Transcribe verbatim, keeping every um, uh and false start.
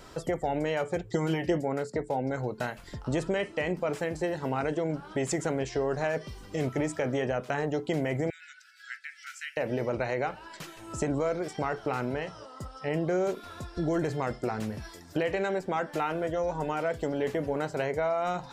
के फॉर्म में या फिर क्यूमुलेटिव बोनस के फॉर्म में होता है, जिसमें टेन परसेंट से हमारा जो बेसिक सम एश्योर्ड है इंक्रीज कर दिया जाता है, जो कि मैक्सिमम टेन परसेंट अवेलेबल रहेगा सिल्वर स्मार्ट प्लान में एंड गोल्ड स्मार्ट प्लान में। प्लेटिनम स्मार्ट प्लान में जो हमारा क्यूमुलेटिव बोनस रहेगा